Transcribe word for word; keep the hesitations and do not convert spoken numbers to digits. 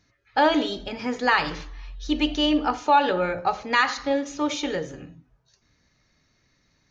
Early in his life, he became a follower of National Socialism.